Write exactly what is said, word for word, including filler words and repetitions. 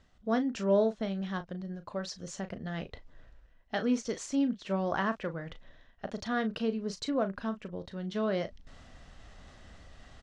One droll thing happened in the course of the second night. At least it seemed droll afterward. At the time, Katie was too uncomfortable to enjoy it.